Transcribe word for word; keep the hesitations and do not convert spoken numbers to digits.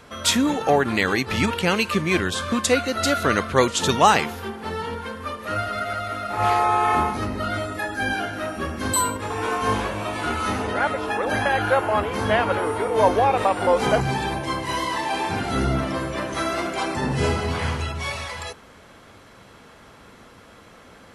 Two ordinary Butte County commuters who take a different approach to life. Traffic's really backed up on East Avenue due to a water buffalo.